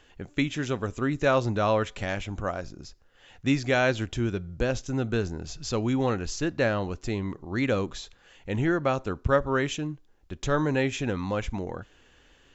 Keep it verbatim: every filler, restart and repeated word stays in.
and features over three thousand dollars cash and prizes. These guys are two of the best in the business, so we wanted to sit down with Team Reed Oaks and hear about their preparation, determination, and much more.